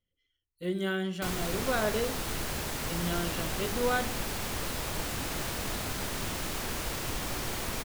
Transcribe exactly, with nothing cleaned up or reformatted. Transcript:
Enyanja mabaare, enyanja Edward.